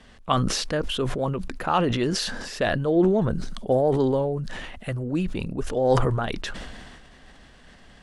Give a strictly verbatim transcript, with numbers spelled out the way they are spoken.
On the steps of one of the cottages sat an old woman, all alone and weeping with all her might.